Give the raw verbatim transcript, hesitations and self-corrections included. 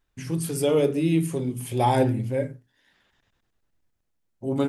يشوط في الزاوية دي في ال- في العالي، فاهم؟ ومن